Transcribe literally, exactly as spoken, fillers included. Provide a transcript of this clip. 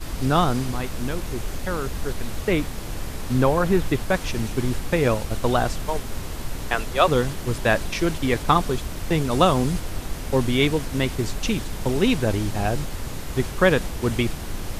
None might note his terror-stricken state, nor his defection should he fail at the last moment. And the other was that should he accomplish the thing alone, or be able to make his chiefs believe that he had, the credit would be